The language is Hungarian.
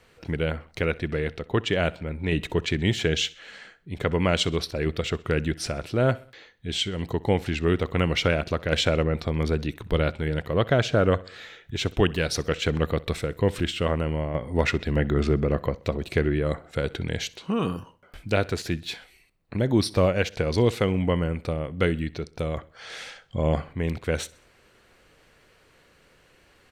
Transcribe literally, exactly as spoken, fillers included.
mire Keletibe ért a kocsi, átment négy kocsin is, és inkább a másodosztályú utasokkal együtt szállt le, és amikor konfliktusba ült, akkor nem a saját lakására ment, hanem az egyik barátnőjének a lakására, és a podgyászokat sem rakatta fel konfliktusra, hanem a vasúti megőrzőbe rakatta, hogy kerülje a feltűnést. Huh. De hát ezt így megúszta, este az Orfeumba ment, a, beügyűjtötte a, a Main Quest